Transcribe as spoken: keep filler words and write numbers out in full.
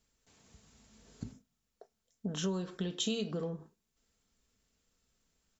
джой включи игру